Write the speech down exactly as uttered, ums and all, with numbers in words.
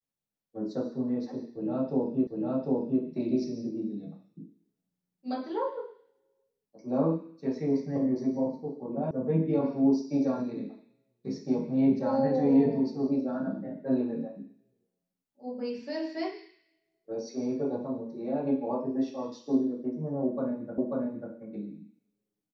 मतलब तूने इसको खुला तो अब ये तेरी जिंदगी के लिए बना। मतलब मतलब जैसे उसने म्यूजिक बॉक्स को खोला तब कि अब वो उसकी जान लेगा। इसकी अपनी एक जान है जो ये ओ दूसरों की जान अपने अंदर ले लेता है। ओ भाई, फिर फिर बस यहीं पे खत्म होती है यार, ये बहुत ऐसे शॉर्ट स्टोरी रखी थी मैंने ओपन एंड ओपन एंड रखने के लिए।